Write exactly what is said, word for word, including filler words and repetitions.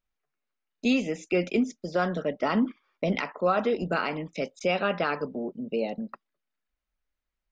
Dieses gilt insbesondere dann, wenn Akkorde über einen Verzerrer dargeboten werden.